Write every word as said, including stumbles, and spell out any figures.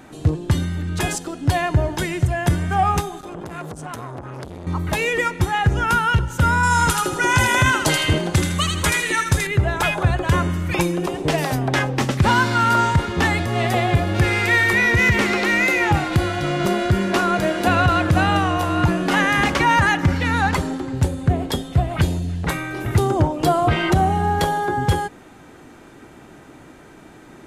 Just good memories and those who have time. I feel your presence all around. But will you be there when I'm feeling down? Come on, make me feel, Lord, Lord, Lord, like I should. Hey, hey, full of love.